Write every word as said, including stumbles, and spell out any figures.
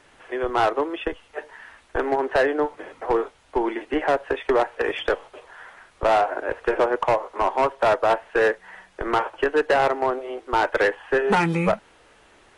به مردم میشه که مهمترین نوع تولیدی هستش که بحث اشتغال و افتتاح کارخانه هاست در بحث مرکز درمانی، مدرسه بله. و